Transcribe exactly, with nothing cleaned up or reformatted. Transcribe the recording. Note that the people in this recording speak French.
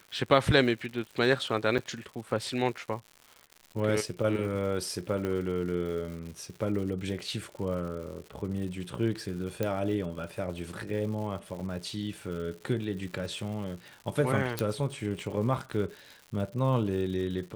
je sais pas, flemme. Et puis de toute manière, sur Internet, tu le trouves facilement, tu vois. Ouais, Que, c'est pas euh, le, c'est pas le, le, le- c'est pas le- l'objectif quoi, euh, premier du truc, c'est de faire, allez, on va faire du vraiment informatif, euh, que de l'éducation. euh. En fait, enfin, puis de ouais, toute façon, tu, tu remarques que maintenant, les, les, les